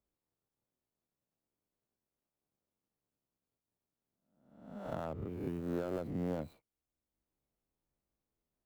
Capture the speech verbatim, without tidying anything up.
Ah, ya las mías.